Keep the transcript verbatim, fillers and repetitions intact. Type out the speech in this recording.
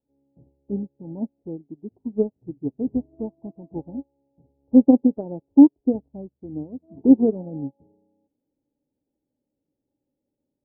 émission mensuelle de découverte du répertoire contemporain, présentée par la troupe théâtrale sonore des Voix dans la nuit.